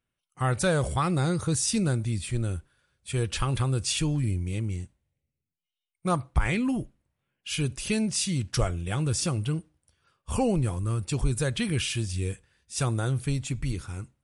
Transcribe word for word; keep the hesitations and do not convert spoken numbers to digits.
而在华南和西南地区呢，却常常的秋雨绵绵。那白露是天气转凉的象征，候鸟呢就会在这个时节向南飞去避寒，